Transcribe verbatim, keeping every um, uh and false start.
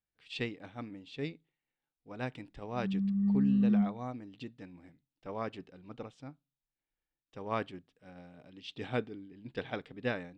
شيء أهم من شيء، ولكن تواجد كل العوامل جدا مهم. تواجد المدرسة، تواجد آه الاجتهاد اللي انت الحالة كبداية